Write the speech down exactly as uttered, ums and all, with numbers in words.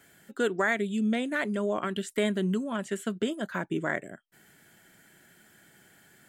a good writer, you may not know or understand the nuances of being a copywriter.